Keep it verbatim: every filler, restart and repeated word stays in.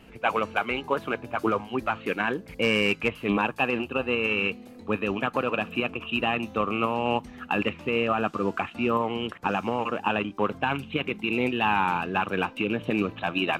espectáculo flamenco, es un espectáculo muy pasional eh, que se marca dentro de, pues de una coreografía que gira en torno al deseo, a la provocación, al amor, a la importancia que tienen la, las relaciones en nuestra vida.